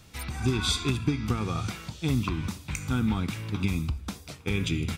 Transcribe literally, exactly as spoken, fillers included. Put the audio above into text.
This is Big Brother. Angie. No, Mike again. Angie.